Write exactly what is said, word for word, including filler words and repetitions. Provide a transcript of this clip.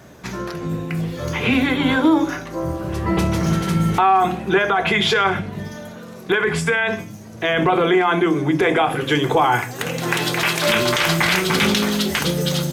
hear you. Um, led by Keisha Livingston and Brother Leon Newton. We thank God for the junior choir.